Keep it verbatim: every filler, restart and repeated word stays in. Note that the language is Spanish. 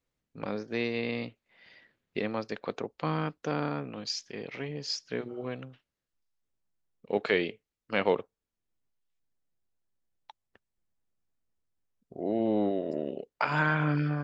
Más de, tiene más de cuatro patas, no es terrestre, bueno. Ok, mejor. Uh, ah.